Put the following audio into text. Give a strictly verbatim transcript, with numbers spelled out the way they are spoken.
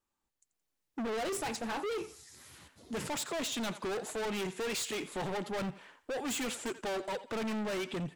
No worries, thanks for having me. The first question I've got for you, very straightforward one. What was your football upbringing like, and